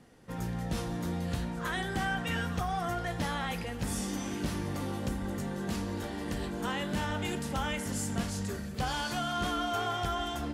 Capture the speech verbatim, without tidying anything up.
Twice as much tomorrow.